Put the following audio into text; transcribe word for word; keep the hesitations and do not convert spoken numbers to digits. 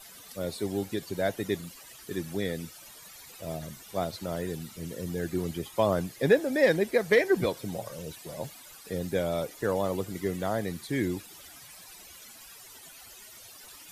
Uh, so we'll get to that. They did they did win uh, last night, and, and, and they're doing just fine. And then the men, they've got Vanderbilt tomorrow as well. And uh, Carolina looking to go nine and two.